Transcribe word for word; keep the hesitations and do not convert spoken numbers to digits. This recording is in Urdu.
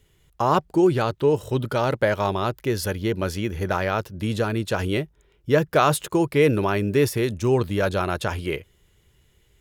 آپ کو یا تو خود کار پیغامات کے ذریعے مزید ہدایات دی جانی چاہئیں یا کاسٹکو کے نمائندے سے جوڑ دیا جانا چاہیے۔